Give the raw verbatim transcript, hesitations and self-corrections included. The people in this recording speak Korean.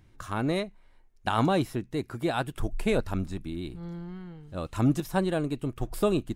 간에 남아 있을 때 그게 아주 독해요. 담즙이. 음. 어, 담즙산이라는 게 좀 독성이 있기